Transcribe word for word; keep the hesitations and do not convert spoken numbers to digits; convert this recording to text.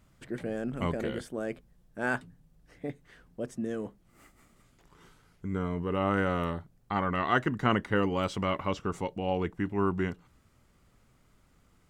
fan. I'm okay. kind of just like, ah, what's new? No, but I, uh, I don't know. I could kind of care less about Husker football. Like, people were being,